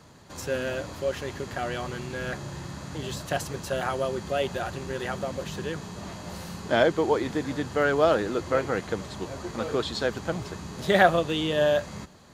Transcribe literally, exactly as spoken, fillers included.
Uh, fortunately, couldn't carry on, and uh, it was just a testament to how well we played that I didn't really have that much to do. No, but what you did, you did very well. It looked very, very comfortable, and of course you saved a penalty. Yeah, well, the uh,